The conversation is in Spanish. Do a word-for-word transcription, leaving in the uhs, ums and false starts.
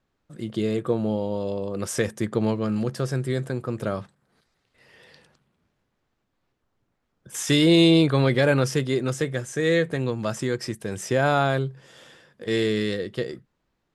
y quedé como, no sé, estoy como con muchos sentimientos encontrados. Sí, como que ahora no sé qué, no sé qué hacer, tengo un vacío existencial. eh,